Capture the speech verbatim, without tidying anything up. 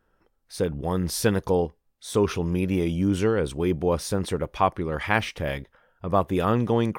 said one cynical social media user as Weibo censored a popular hashtag about the ongoing